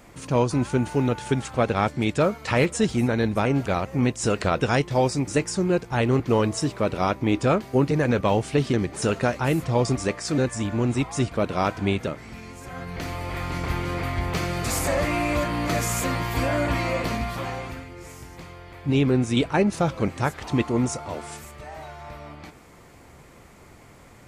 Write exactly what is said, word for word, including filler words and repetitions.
fünftausendfünfhundertfünf Quadratmeter, teilt sich in einen Weingarten mit ca. dreitausendsechshunderteinundneunzig Quadratmeter und in eine Baufläche mit ca. eintausendsechshundertsiebenundsiebzig Quadratmeter. Nehmen Sie einfach Kontakt mit uns auf.